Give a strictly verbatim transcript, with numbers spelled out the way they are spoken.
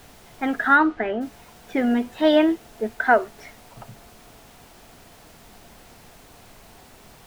and camping to maintain the coat.